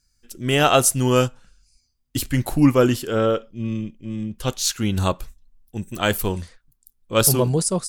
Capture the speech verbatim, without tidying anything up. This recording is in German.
mehr als nur, ich bin cool, weil ich äh, ein, ein Touchscreen habe und ein iPhone. Weißt und du? Man muss auch